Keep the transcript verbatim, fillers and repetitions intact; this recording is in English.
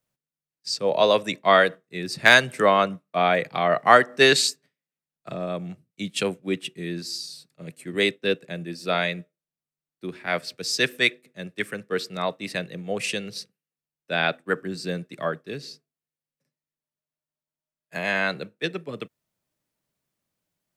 So all of the art is hand drawn by our artist, um, each of which is uh, curated and designed to have specific and different personalities and emotions that represent the artist. And a bit about the